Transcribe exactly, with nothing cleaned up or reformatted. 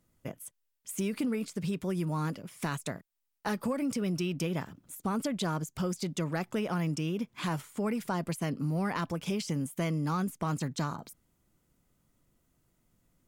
so you can reach the people you want faster. According to Indeed data, sponsored jobs posted directly on Indeed have forty-five percent more applications than non-sponsored jobs.